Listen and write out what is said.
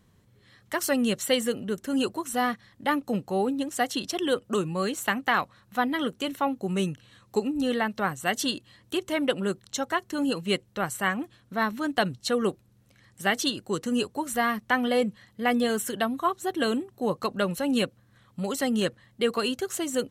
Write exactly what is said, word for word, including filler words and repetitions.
Các doanh nghiệp xây dựng được thương hiệu quốc gia đang củng cố những giá trị chất lượng, đổi mới, sáng tạo và năng lực tiên phong của mình, cũng như lan tỏa giá trị, tiếp thêm động lực cho các thương hiệu Việt tỏa sáng và vươn tầm châu lục. Giá trị của thương hiệu quốc gia tăng lên là nhờ sự đóng góp rất lớn của cộng đồng doanh nghiệp. Mỗi doanh nghiệp đều có ý thức xây dựng